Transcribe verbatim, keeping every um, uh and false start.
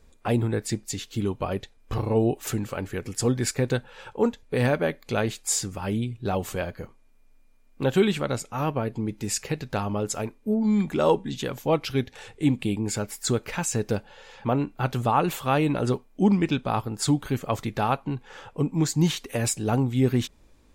hundertsiebzig Kilobyte pro fünf Komma eins Viertel Zoll Diskette und beherbergt gleich zwei Laufwerke. Natürlich war das Arbeiten mit Diskette damals ein unglaublicher Fortschritt im Gegensatz zur Kassette. Man hat wahlfreien, also unmittelbaren Zugriff auf die Daten und muss nicht erst langwierig